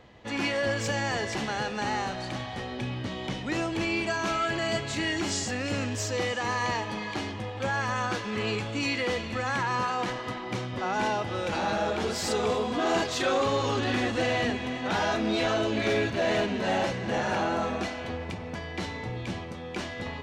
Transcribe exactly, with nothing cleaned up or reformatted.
Years as my maps, we'll meet on edges soon, said I, proudly heated brow. Ah, but I was so much older then, I'm younger than that now.